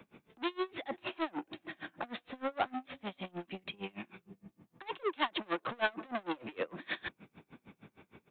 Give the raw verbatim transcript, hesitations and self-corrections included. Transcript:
These attempts are so unfitting of you, dear. I can catch more clout than any of you.